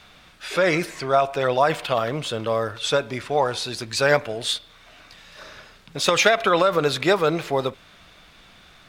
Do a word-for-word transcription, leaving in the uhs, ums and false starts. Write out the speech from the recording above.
faith throughout their lifetimes and are set before us as examples. And so chapter eleven is given for the